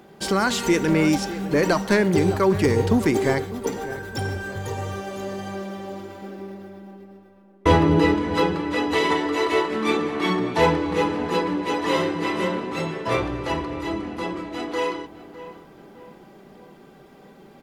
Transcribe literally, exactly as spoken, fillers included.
slash Vietnamese để đọc thêm những câu chuyện thú vị khác.